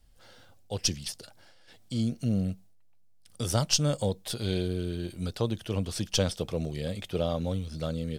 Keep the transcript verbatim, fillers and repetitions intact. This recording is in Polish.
oczywiste. I mm, zacznę od y, metody, którą dosyć często promuję i która moim zdaniem